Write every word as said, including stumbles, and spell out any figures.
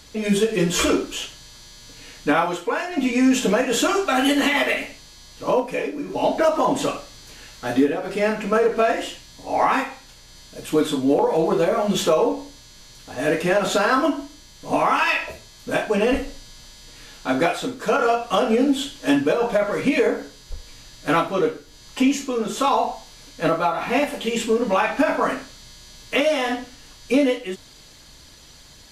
Use it in soups. Now I was planning to use tomato soup, but I didn't have any. So okay, we walked up on some. I did have a can of tomato paste. All right. That's with some water over there on the stove. I had a can of salmon. All right. That went in it. I've got some cut up onions and bell pepper here. And I put a teaspoon of salt and about a half a teaspoon of black pepper in it. And in it is